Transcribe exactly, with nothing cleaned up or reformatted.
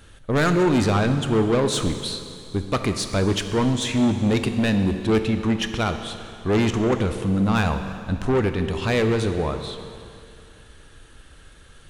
Around all these islands were well sweeps, with buckets by which bronze-hued naked men with dirty breech clouts raised water from the Nile and poured it into higher reservoirs.